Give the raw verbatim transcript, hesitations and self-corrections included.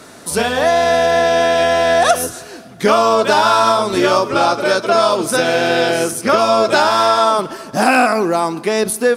Roses, go down, your blood red roses, go down, around Cape Stiff.